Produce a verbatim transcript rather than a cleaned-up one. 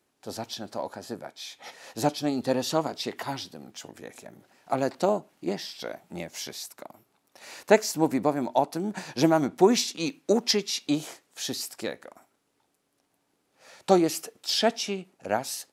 to zacznę to okazywać. Zacznę interesować się każdym człowiekiem. Ale to jeszcze nie wszystko. Tekst mówi bowiem o tym, że mamy pójść i uczyć ich wszystkiego. To jest trzeci raz